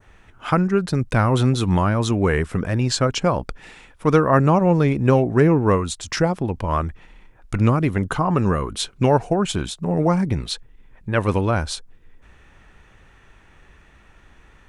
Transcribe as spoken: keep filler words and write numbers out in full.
hundreds and thousands of miles away from any such help, for there are not only no railroads to travel upon, but not even common roads, nor horses, nor wagons. Nevertheless,